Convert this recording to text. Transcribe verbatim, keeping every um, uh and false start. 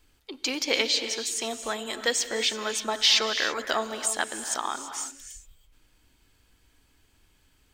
Due to issues with sampling, this version was much shorter with only seven songs.